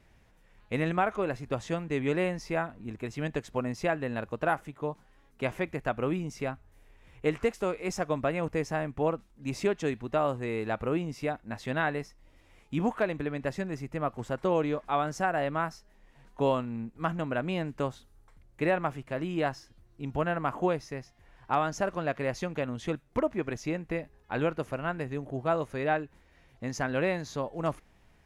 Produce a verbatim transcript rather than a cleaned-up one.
En el marco de la situación de violencia y el crecimiento exponencial del narcotráfico que afecta a esta provincia, el texto es acompañado, ustedes saben, por dieciocho diputados de la provincia, nacionales, y busca la implementación del sistema acusatorio, avanzar además con más nombramientos, crear más fiscalías, imponer más jueces, avanzar con la creación que anunció el propio presidente Alberto Fernández de un juzgado federal en San Lorenzo, una